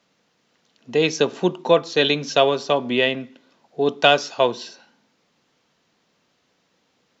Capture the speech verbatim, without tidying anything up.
there is a food court selling Soursop behind Ota's house